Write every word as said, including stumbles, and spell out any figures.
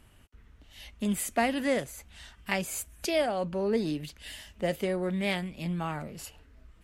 In spite of this, I still believed that there were men in Mars.